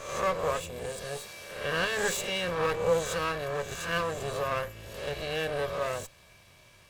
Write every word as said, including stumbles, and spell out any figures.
question is, is, and I understand what goes on and what the challenges are at the end of uh,